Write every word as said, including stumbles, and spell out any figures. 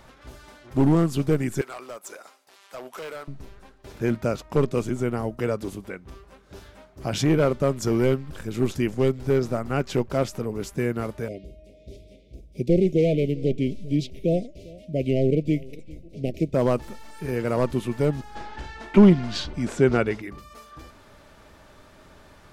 buruan zuten izena aldatzea, eta bukaeran Celtas Cortos izena aukeratu zuten. Hasiera hartan zeuden Jesus Cifuentes da Nacho Castro besteen artean. Etorriko da lehenengotik diska, baina aurretik maketa bat e, grabatu zuten Twins izenarekin.